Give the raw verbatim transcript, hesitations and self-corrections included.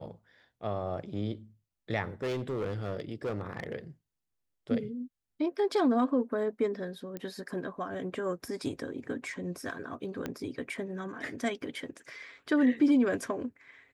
呃，以两个印度人和一个马来人。对。嗯诶，那这样的话会不会变成说，就是可能华人就有自己的一个圈子啊，然后印度人自己一个圈子，然后马来人在一个圈子？就毕竟你们从